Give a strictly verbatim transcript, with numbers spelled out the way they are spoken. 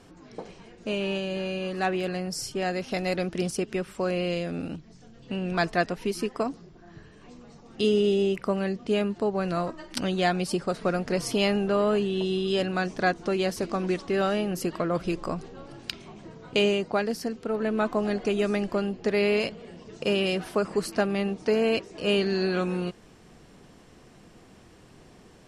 Eh, la violencia de género en principio fue un maltrato físico y con el tiempo, bueno, ya mis hijos fueron creciendo y el maltrato ya se convirtió en psicológico. Eh, ¿Cuál es el problema con el que yo me encontré? Eh, fue justamente el...